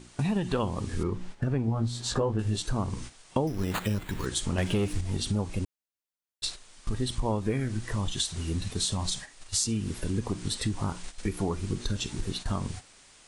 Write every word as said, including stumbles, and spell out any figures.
I had a dog who, having once scalded his tongue, always afterwards when I gave him his milk and put his paw very cautiously into the saucer to see if the liquid was too hot before he would touch it with his tongue.